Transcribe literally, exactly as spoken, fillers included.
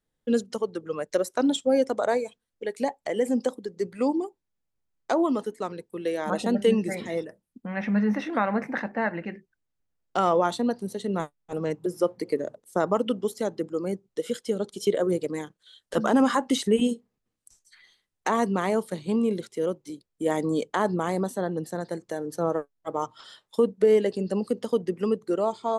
في ناس بتاخد دبلومات. طب استنى شويه، طب اريح، يقول لك لا لازم تاخد الدبلومه اول ما تطلع من الكليه عشان ما علشان تنجز تنساش، حالك. عشان ما تنساش المعلومات اللي انت خدتها قبل كده. اه وعشان ما تنساش المعلومات بالظبط كده. فبرضه تبصي على الدبلومات ده في اختيارات كتير قوي يا جماعه. طب انا ما حدش ليه قعد معايا وفهمني الاختيارات دي؟ يعني قعد معايا مثلا من سنه ثالثه، من سنه رابعه، خد بالك انت ممكن تاخد دبلومه جراحه